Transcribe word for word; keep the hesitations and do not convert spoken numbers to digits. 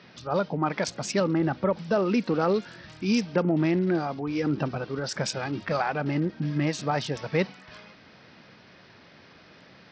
de la comarca, especialment a prop del litoral, i de moment avui amb temperatures que seran clarament més baixes. De fet,